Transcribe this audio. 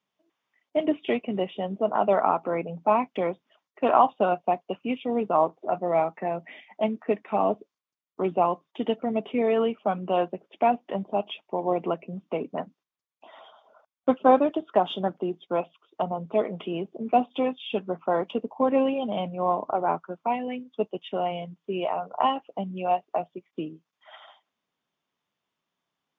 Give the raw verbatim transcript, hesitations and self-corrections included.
Industry conditions and other operating factors could also affect the future results of Arauco and could cause results to differ materially from those expressed in such forward-looking statements. For further discussion of these risks and uncertainties, investors should refer to the quarterly and annual Arauco filings with the Chilean C M F and U S S E C.